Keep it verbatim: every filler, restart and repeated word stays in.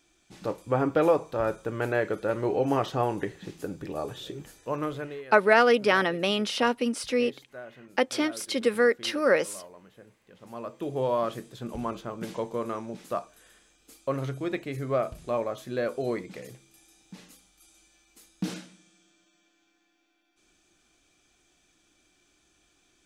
Vähän pelottaa, että meneekö tämä minun oma soundi sitten pilalle siinä. A rally down a main shopping street attempts to divert tourists. Ja samalla tuhoaa sitten sen oman soundin kokonaan, mutta onhan se kuitenkin hyvä laulaa silleen oikein.